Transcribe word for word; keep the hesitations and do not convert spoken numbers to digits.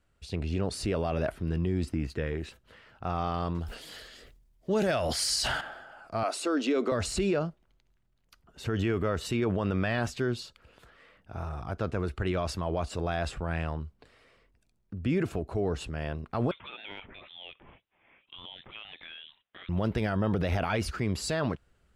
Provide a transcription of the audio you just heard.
Interesting, because you don't see a lot of that from the news these days. Um, what else? Uh, Sergio Garcia. Sergio Garcia won the Masters. Uh, I thought that was pretty awesome. I watched the last round. Beautiful course, man. I went. One thing I remember, they had ice cream sandwich.